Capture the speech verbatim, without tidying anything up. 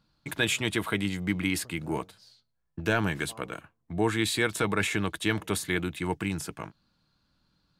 начнете входить в библейский год. Дамы и господа, Божье сердце обращено к тем, кто следует его принципам.